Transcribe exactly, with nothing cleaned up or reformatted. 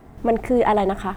มันคืออะไรนะคะ